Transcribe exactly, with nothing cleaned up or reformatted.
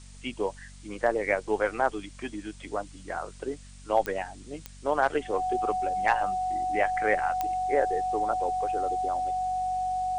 partito in Italia che ha governato di più di tutti quanti gli altri, nove anni, non ha risolto i problemi, anzi li ha creati, e adesso una toppa ce la dobbiamo mettere.